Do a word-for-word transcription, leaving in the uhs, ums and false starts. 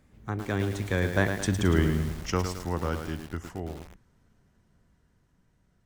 I'm going to go back to doing just what I did before.